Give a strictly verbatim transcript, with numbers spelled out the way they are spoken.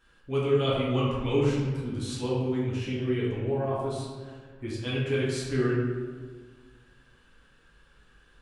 Whether or not he won promotion through the slow-moving machinery of the War Office, his energetic spirit